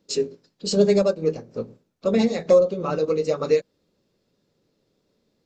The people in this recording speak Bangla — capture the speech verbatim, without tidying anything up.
তো সেটা থেকে আবার দূরে থাকতে হবে। তবে হ্যাঁ, একটা কথা তুমি ভালো বলে যে আমাদের